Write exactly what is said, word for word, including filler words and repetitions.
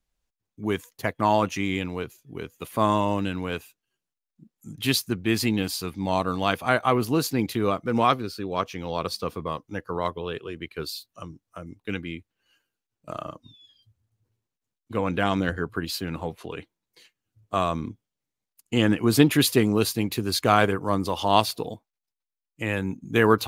with technology and with, with the phone and with just the busyness of modern life. I, I was listening to, I've been obviously watching a lot of stuff about Nicaragua lately because I'm, I'm going to be um, going down there here pretty soon, hopefully. Um, and it was interesting listening to this guy that runs a hostel, and they were